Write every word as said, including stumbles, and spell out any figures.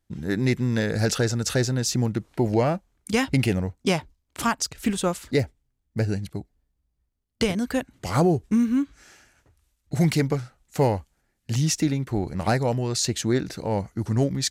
nitten halvtredserne, tresserne, Simone de Beauvoir. Ja. Hende kender du? Ja, fransk filosof. Ja. Hvad hedder hendes bog? Det andet køn. Bravo. Mm-hmm. Hun kæmper for ligestilling på en række områder, seksuelt og økonomisk.